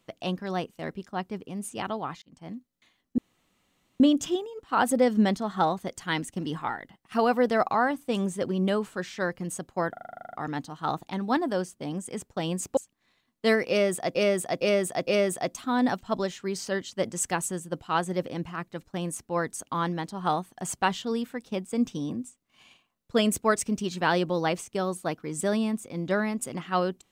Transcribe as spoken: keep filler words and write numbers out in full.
the Anchor Light Therapy Collective in Seattle, Washington. Maintaining positive mental health at times can be hard. However, there are things that we know for sure can support our mental health, and one of those things is playing sports. There is a, is a, is a, is a ton of published research that discusses the positive impact of playing sports on mental health, especially for kids and teens. Playing sports can teach valuable life skills like resilience, endurance, and how